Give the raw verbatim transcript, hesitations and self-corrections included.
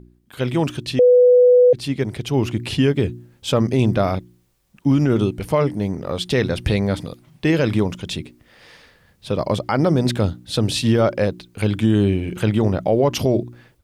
religionskritik kritik af den katolske kirke som en, der udnyttede befolkningen og stjal deres penge og sådan noget. Det er religionskritik. Så der er også andre mennesker, som siger, at religi- religion er overtro,